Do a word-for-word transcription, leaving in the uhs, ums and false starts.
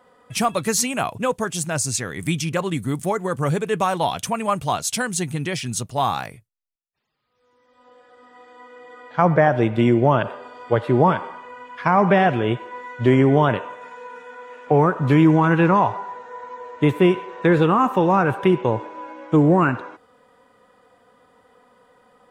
Chumba Casino. No purchase necessary. V G W Group. Void where prohibited by law. twenty-one plus. Terms and conditions apply. How badly do you want what you want? How badly do you want it? Or do you want it at all? You see, there's an awful lot of people who want